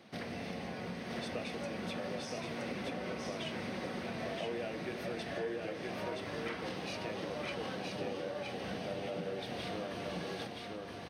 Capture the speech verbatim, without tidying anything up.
Special teams hurt us. Special teams hurt us. Question. Oh, we had a good first period. Oh, we had a good first period, but we just can't go short. We just can't go short. Better areas for sure. Better areas for sure.